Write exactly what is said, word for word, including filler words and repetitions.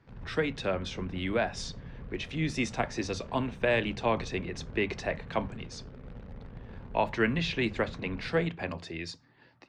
trade terms from the U S, which views these taxes as unfairly targeting its big tech companies. After initially threatening trade penalties,